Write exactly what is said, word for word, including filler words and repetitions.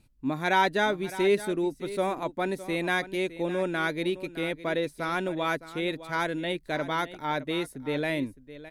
महाराजा विशेष रूपसँ अपन सेनाके कोनो नागरिककेँ परेसान वा छेड़छाड़ नहि करबाक आदेश देलनि।